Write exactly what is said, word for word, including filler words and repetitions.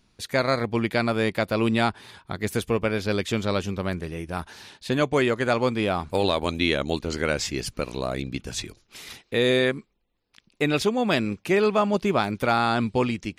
Esquerra Republicana de Catalunya a aquestes properes eleccions a l'Ajuntament de Lleida. Senyor Pueyo, què tal? Bon dia. Hola, bon dia. Moltes gràcies per la invitació. Eh, en el seu moment, què el va motivar a entrar en política?